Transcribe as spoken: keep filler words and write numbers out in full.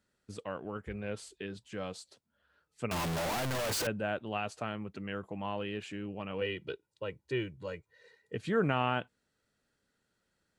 artwork in this is just phenomenal. I know I said that the last time with the Miracle Molly issue one oh eight, but like, dude, like if you're not